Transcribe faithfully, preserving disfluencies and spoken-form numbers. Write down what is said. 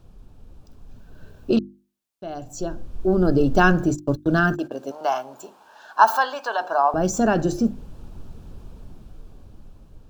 Il Persia, uno dei tanti sfortunati pretendenti, ha fallito la prova e sarà giustiziato